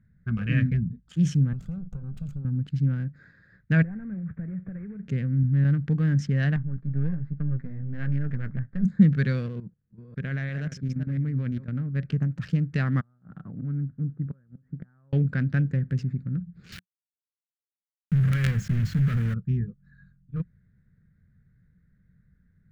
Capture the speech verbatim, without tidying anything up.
Una marea de gente. Muchísima gente, muchísima, muchísima. La verdad no me gustaría estar ahí porque me dan un poco de ansiedad las multitudes, así como que me da miedo que me aplasten, pero, pero la verdad sí, muy, muy bonito, ¿no? Ver que tanta gente ama un, un tipo de música o un cantante específico, ¿no? Re, sí, súper divertido. Yo